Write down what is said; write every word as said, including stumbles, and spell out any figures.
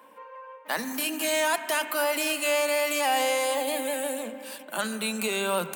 Nandinge hata kweli gerelia eh. Nandinge hata